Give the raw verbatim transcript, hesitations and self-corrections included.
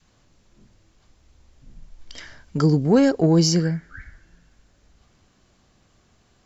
голубое озеро